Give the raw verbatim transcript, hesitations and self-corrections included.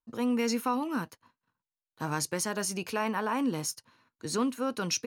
bringen, wer sie verhungert. Da war es besser, dass sie die Kleinen allein lässt, gesund wird und später